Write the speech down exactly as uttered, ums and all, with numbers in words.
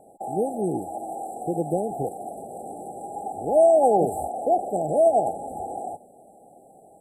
Mingy to the bench. Whoa! What the hell?